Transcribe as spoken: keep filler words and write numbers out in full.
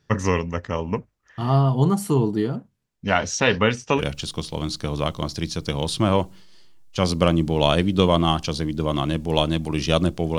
zorunda kaldım. Aa, o nasıl oluyor? Ja, şey, barista... Československého zákona z tridsiateho ôsmeho Časť zbraní bola evidovaná, časť evidovaná nebola, neboli žiadne povolenia.